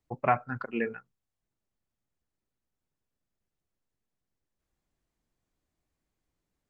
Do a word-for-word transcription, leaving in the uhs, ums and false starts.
वो प्रार्थना कर लेना।